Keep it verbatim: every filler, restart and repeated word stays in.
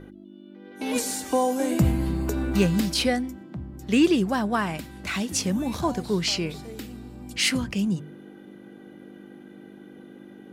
演艺圈里里外外，台前幕后的故事，说给你。